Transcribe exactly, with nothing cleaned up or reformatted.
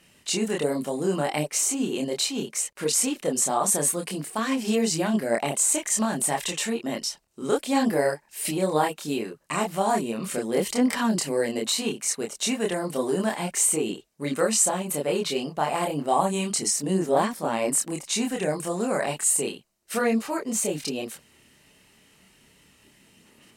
Juvederm Voluma X C in the cheeks perceive themselves as looking five years younger at six months after treatment. Look younger, feel like you. Add volume for lift and contour in the cheeks with Juvederm Voluma X C. Reverse signs of aging by adding volume to smooth laugh lines with Juvederm Volure X C. For important safety information,